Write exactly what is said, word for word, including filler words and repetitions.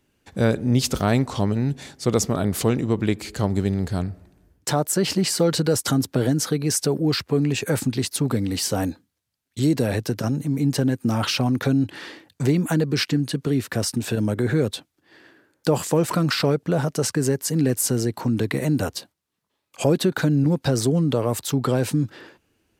äh, nicht reinkommen, sodass man einen vollen Überblick kaum gewinnen kann. Tatsächlich sollte das Transparenzregister ursprünglich öffentlich zugänglich sein. Jeder hätte dann im Internet nachschauen können, wem eine bestimmte Briefkastenfirma gehört. Doch Wolfgang Schäuble hat das Gesetz in letzter Sekunde geändert. Heute können nur Personen darauf zugreifen,